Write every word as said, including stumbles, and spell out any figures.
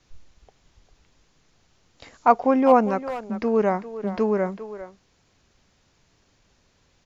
акуленок дура дура